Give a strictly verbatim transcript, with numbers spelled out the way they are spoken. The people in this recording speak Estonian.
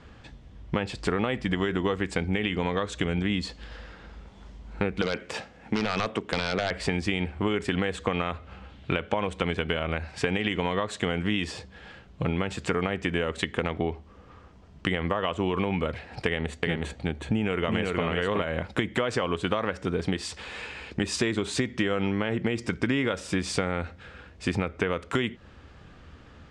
Manchester Unitedi võidu koefitsient neli koma kakskümmend viis. Ütleme, et mina natukene läheksin siin võõrsil meeskonnale panustamise peale. See neli koma kakskümmend viis on Manchester Unitedi jaoks ikka nagu pigem väga suur number. Tegemist, tegemist nüüd nii nõrga meeskonnaga ei ole ja kõiki asjaolusid arvestades, mis, mis seisus City on meistrite liigas, siis, siis nad teevad kõik